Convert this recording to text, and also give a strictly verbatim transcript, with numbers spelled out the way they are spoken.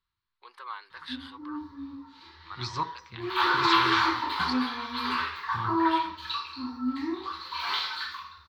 وانت ما عندكش خبرة، ما انا هقول بالظبط. لك يعني لسه هقول لك. بالظبط. مم.